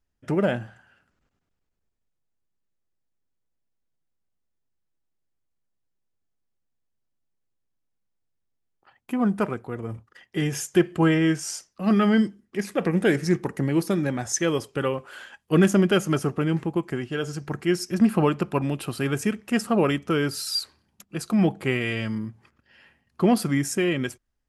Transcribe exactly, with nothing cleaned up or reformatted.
Altura. Qué bonito recuerdo. Este, pues, oh, no me, es una pregunta difícil porque me gustan demasiados, pero honestamente se me sorprendió un poco que dijeras ese porque es, es mi favorito por muchos. Y decir que es favorito es, es como que, ¿cómo se dice en español?